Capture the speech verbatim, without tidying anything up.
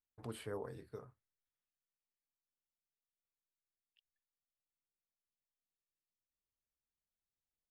不缺我一个。